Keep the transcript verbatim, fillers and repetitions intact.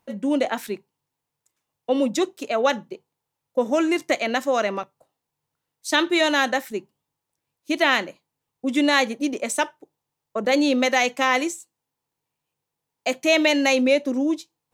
dunde Afrique omo jokki e wadde ko hollirta e nafoore makko. Championnat d'Afrique hitande ujunaji ɗiɗi e sappo o dañi médaille kalis e temen nayi meturuji